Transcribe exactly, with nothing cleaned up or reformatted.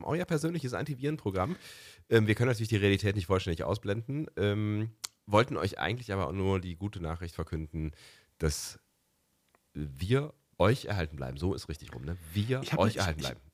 euer persönliches Antivirenprogramm. Ähm, wir können natürlich die Realität nicht vollständig ausblenden, ähm, wollten euch eigentlich aber auch nur die gute Nachricht verkünden, dass wir euch erhalten bleiben. So ist richtig rum, ne? Wir euch nicht, erhalten bleiben.